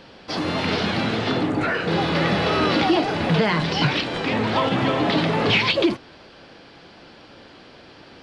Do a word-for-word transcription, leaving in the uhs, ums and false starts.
Yes, that. You think it's